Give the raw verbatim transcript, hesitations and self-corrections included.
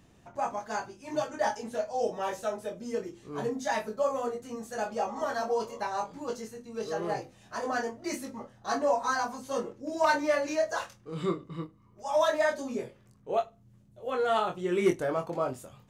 A proper copy. Him not do that. Him say, oh, my song's a baby. Mm. And him try to go around the thing instead of be a man about it and approach the situation mm. right. And the man him discipline. And now all of a sudden, one year later, one year, two years. What? One and a half year later, I'm a come answer.